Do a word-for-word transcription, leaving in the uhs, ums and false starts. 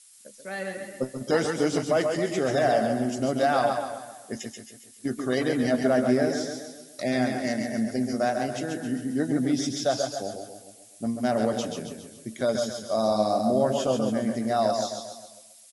That's right. But there's, there's a bright future ahead, and there's no doubt if, if, if you're creative and you have good ideas and, and, and things of that nature, you're, you're going to be successful no matter what you do. Because uh, more so than anything else,